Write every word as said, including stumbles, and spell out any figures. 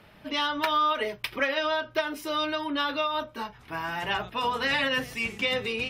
De amores, prueba tan solo una gota para poder decir que vi.